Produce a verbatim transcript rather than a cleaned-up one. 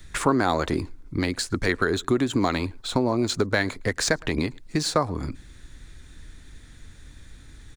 Formality makes the paper as good as money so long as the bank accepting it is solvent.